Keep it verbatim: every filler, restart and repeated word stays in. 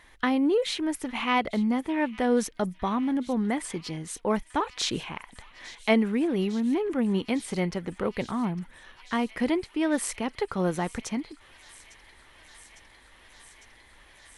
I knew she must have had another of those abominable messages, or thought she had, and really, remembering the incident of the broken arm, I couldn't feel as skeptical as I pretended.